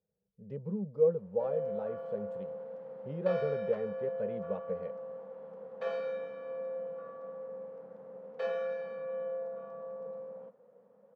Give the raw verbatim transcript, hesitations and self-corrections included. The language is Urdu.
ڈبرو گڑھ وائلڈ لائف سینچری ہیرا گڑھ ڈیم کے قریب واقع ہے۔